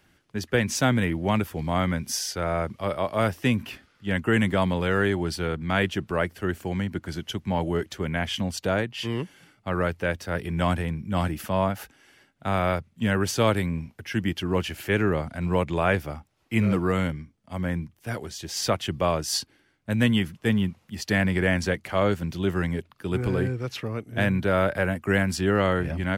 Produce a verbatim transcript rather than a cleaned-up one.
there's been so many wonderful moments. Uh, I, I think, you know, Green and Gold Malaria was a major breakthrough for me because it took my work to a national stage. Mm. I wrote that uh, in nineteen ninety-five. Uh, you know, reciting a tribute to Roger Federer and Rod Laver in yeah. the room. I mean, that was just such a buzz. And then you've then you you're standing at Anzac Cove and delivering at Gallipoli. Yeah, that's right. Yeah. And uh, and at Ground Zero, yeah. you know,